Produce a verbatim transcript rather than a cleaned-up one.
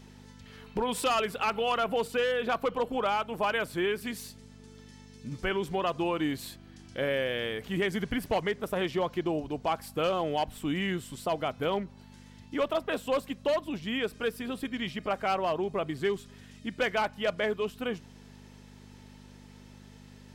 Bruno Salles, agora você já foi procurado várias vezes pelos moradores é, que residem principalmente nessa região aqui do, do Paquistão, Alto Suíço, Salgadão, e outras pessoas que todos os dias precisam se dirigir para Caruaru, para Bezerros e pegar aqui a B R duzentos e trinta e dois.